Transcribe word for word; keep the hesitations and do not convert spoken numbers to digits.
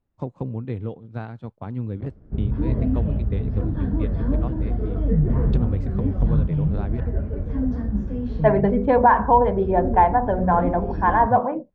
không không muốn để lộ ra cho quá nhiều người biết thì cái thành công về kinh tế như kiểu là nhiều tiền như cái đó thế thì chắc là mình sẽ không không bao giờ để lộ cho ai biết. Tại vì tớ chỉ trêu bạn thôi, tại vì cái mà tớ nói thì nó cũng khá là rộng ấy.